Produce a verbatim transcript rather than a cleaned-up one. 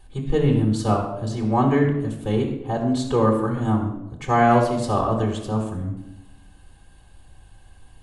He pitied himself as he wondered if fate had in store for him the trials he saw others suffering.